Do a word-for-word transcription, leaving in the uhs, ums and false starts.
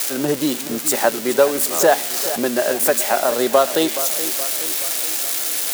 المهدي من الاتحاد البيضاوي، افتتاح من الفتح الرباطي.